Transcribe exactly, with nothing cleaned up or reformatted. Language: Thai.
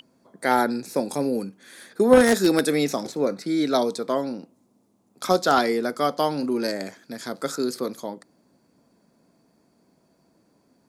การส่งข้อมูลคือว่าง่ายคือมันจะมีสองส่วนที่เราจะต้องเข้าใจแล้วก็ต้องดูแลนะครับก็คือส่วนของ